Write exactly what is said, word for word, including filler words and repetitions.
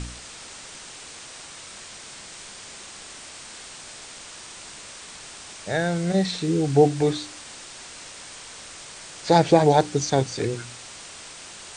آه ماشي، وبوبوس صاحب صاحبه حتى تسعة وتسعين.